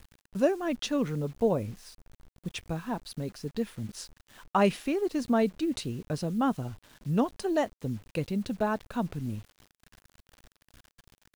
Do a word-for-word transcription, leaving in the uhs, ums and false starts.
Though my children are boys, which perhaps makes a difference, I feel it is my duty as a mother not to let them get into bad company.